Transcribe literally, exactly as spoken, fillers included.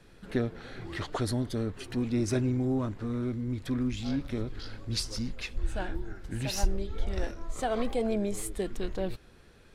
qui représente plutôt des animaux un peu mythologiques, mystiques. Ça, céramique, euh, céramique animiste, tout à fait.